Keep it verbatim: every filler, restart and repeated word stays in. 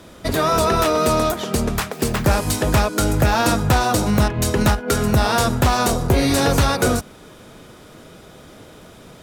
Кап, кап, капал на, на, на пол, и я загрузил.